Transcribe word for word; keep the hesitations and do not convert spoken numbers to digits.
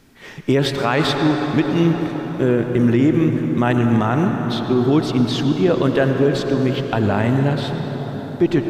Erst reißt du mitten äh, im Leben meinen Mann, du holst ihn zu dir und dann willst du mich allein lassen? Bitte